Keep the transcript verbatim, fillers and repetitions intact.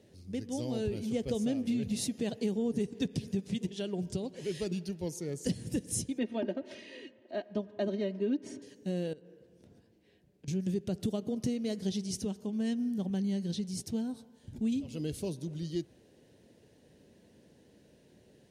Mais bon, euh, il y a quand ça, même du, ouais. du super-héros de, depuis, depuis déjà longtemps. Je n'avais pas du tout pensé à ça. Si, mais voilà. Euh, donc, Adrien Goethe, euh, je ne vais pas tout raconter, mais agrégé d'histoire quand même, normalien agrégé d'histoire. Oui. Alors, je m'efforce d'oublier